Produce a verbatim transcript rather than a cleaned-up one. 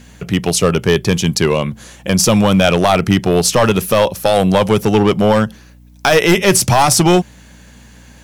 people started to pay attention to him, and someone that a lot of people started to fall, fall in love with a little bit more. I, it's possible.